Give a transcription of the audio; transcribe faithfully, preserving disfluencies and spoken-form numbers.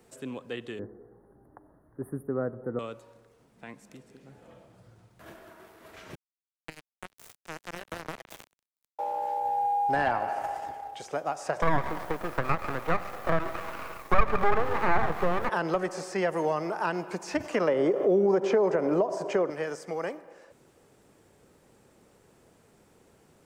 in what they do. This is the word of the Lord. Thanks be to God. Now, just let that settle. Thank you so much, and adjust. Um, well, good morning uh, again, and lovely to see everyone, and particularly all the children, lots of children here this morning.